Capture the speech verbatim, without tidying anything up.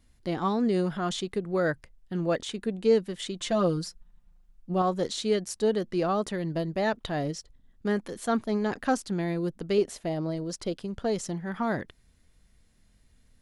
They all knew how she could work and what she could give if she chose, while that she had stood at the altar and been baptized meant that something not customary with the Bates family was taking place in her heart.